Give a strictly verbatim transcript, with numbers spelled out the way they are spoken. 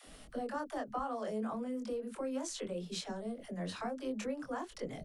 But I got that bottle in only the day before yesterday, he shouted, and there's hardly a drink left in it.